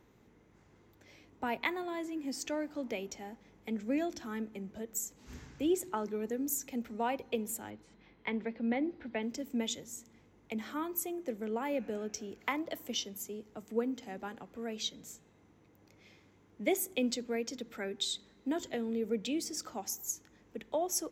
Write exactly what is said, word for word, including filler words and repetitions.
By analyzing historical data and real-time inputs, these algorithms can provide insights and recommend preventive measures, enhancing the reliability and efficiency of wind turbine operations. This integrated approach not only reduces costs, but also